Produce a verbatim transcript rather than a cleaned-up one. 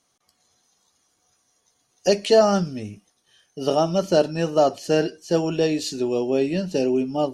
Akka a mmi, dɣa ma terniḍ-aɣ-d tawla-is d wawalen terwi maḍi.